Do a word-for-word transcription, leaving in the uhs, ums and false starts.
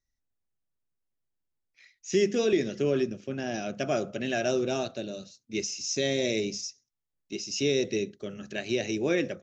Sí, estuvo lindo, estuvo lindo. Fue una etapa, Penel habrá durado hasta los dieciséis, diecisiete, con nuestras guías de ida y vuelta,